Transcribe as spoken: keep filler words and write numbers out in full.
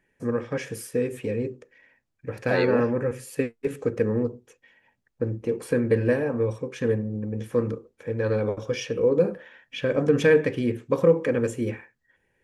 مروحهاش في الصيف يا ريت. رحتها انا ايوه. مرة في الصيف كنت بموت. كنت اقسم بالله ما بخرجش من من الفندق، فان انا بخش الاوضه، شا- افضل مشغل التكييف، بخرج انا بسيح.